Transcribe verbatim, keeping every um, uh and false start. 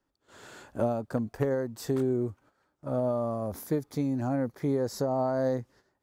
uh, compared to uh, fifteen hundred P S I